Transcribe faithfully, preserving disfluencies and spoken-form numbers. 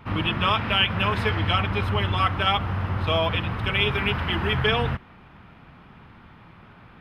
We did not diagnose it. We got it this way locked up. So it's going to either need to be rebuilt